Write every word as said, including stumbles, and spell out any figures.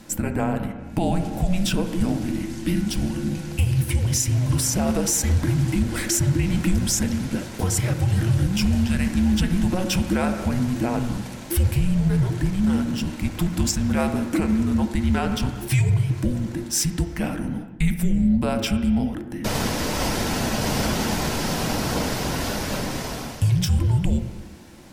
stradali. Poi cominciò a piovere per giorni e il fiume si ingrossava sempre di più, sempre di più saliva, quasi a volerlo raggiungere in un gelido bacio tra acqua e metallo. Finché in una notte di maggio, che tutto sembrava tranne una notte di maggio, fiume e ponte si toccarono e fu un bacio di morte. Il giorno dopo